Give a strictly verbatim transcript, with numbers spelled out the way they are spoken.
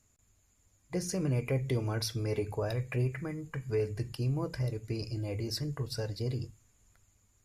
Disseminated tumors may require treatment with chemotherapy in addition to surgery.